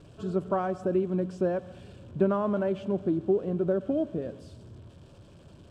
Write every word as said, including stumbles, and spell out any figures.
of Christ that even accept denominational people into their pulpits.